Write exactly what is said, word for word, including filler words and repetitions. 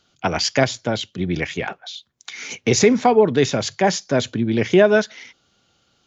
a las castas privilegiadas. Es en favor de esas castas privilegiadas